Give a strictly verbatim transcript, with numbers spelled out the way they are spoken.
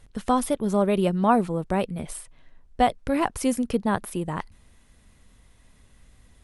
The faucet was already a marvel of brightness, but perhaps Susan could not see that.